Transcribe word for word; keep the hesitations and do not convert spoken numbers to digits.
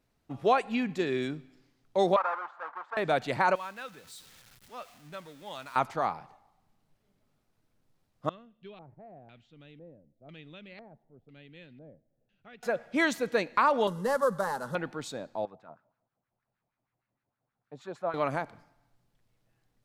what you do or what others think or say about you. How do I know this? Well, number one, I've tried. Huh? Do I have some amens? I mean, let me ask for some amen there. All right, so here's the thing. I will never bat one hundred percent all the time. It's just not going to happen.